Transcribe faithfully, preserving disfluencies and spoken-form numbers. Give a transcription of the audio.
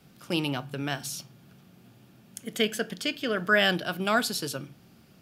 cleaning up the mess. It takes a particular brand of narcissism